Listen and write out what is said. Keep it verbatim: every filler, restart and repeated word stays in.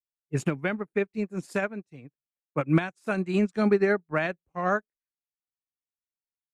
It's November fifteenth and seventeenth, but Matt Sundin's going to be there, Brad Park,